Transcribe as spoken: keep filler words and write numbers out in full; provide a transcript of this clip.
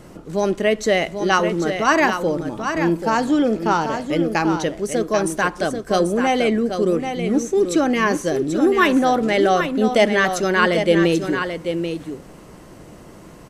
Vom trece Vom la trece următoarea la formă. Următoarea în cazul în care, în pentru că am început să constatăm că unele lucruri unele nu funcționează, nu, nu numai normelor internaționale de mediu,